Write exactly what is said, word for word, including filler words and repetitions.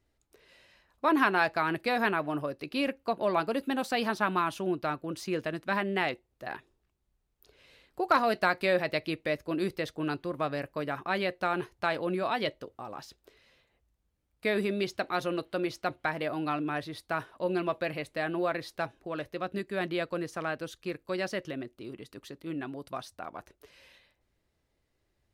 Vanhaan aikaan köyhän avun hoiti kirkko. Ollaanko nyt menossa ihan samaan suuntaan, kun siltä nyt vähän näyttää? Kuka hoitaa köyhät ja kipeät, kun yhteiskunnan turvaverkkoja ajetaan tai on jo ajettu alas? Köyhimmistä, asunnottomista, päihdeongelmaisista, ongelmaperheistä ja nuorista huolehtivat nykyään Diakonissalaitos, kirkko- ja setlementtiyhdistykset ynnä muut vastaavat.